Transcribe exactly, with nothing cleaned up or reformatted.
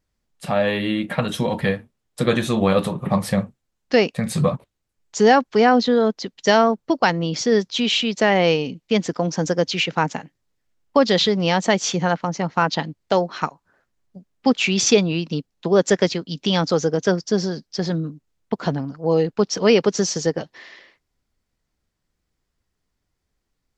才看得出 OK，这个就是我要走的方向，对，这样子吧。只要不要就是说，就只要不管你是继续在电子工程这个继续发展，或者是你要在其他的方向发展都好，不局限于你读了这个就一定要做这个，这这是这是不可能的，我不支我也不支持这个。